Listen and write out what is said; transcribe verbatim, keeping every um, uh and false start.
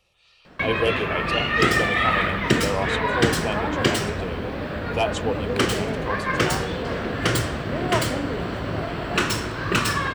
A regulator is going to come in and there are some core standards you have to do. That's what you really have to concentrate on.